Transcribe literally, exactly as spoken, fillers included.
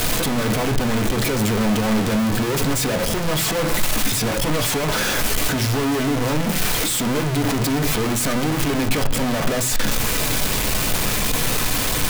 On avait parlé pendant les podcasts durant, durant les derniers playoffs. Moi, c'est la première fois, c'est la première fois que je voyais LeBron se mettre de côté pour laisser un autre playmaker prendre la place.